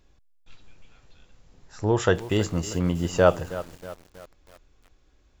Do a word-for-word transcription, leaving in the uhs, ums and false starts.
слушать песни семидесятых